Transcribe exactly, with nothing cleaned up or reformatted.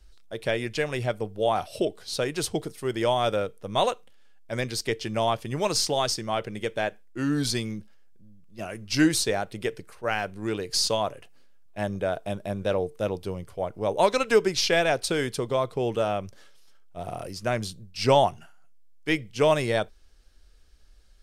okay, you generally have the wire hook. So you just hook it through the eye of the, the mullet and then just get your knife. And you want to slice him open to get that oozing, you know, juice out to get the crab really excited. And uh, and and that'll that'll do him quite well. I've got to do a big shout out too to a guy called um, uh, his name's John, Big Johnny out.